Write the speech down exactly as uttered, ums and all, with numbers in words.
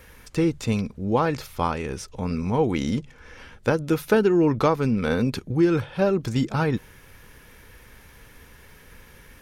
stating wildfires on Maui that the federal government will help the island